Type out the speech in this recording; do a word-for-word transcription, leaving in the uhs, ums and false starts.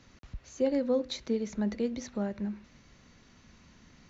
серый волк четыре смотреть бесплатно